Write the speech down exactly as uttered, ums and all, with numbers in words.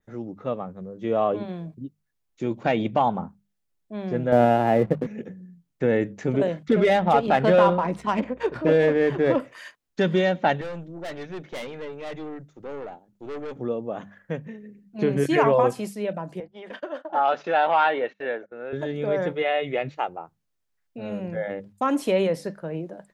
十五克嘛，可能就要一、嗯、就快一磅嘛，嗯，真的还对，特别这边哈，反正大白菜，对对对，这边反正我感觉最便宜的应该就是土豆了，土豆跟胡萝卜，就是、嗯、西兰花其实也蛮便宜的啊，西兰花也是，可能是因为这边原产吧。嗯，对，番茄也是可以的，